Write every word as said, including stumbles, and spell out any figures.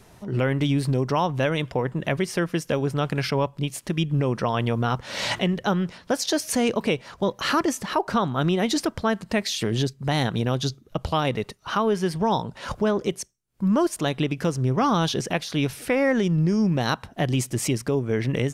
Learn to use no-draw, very important. Every surface that was not going to show up needs to be no-draw in your map. And um, let's just say, okay, well, how does, how come? I mean, I just applied the texture, just bam, you know, just applied it. How is this wrong? Well, it's most likely because Mirage is actually a fairly new map, at least the C S G O version is,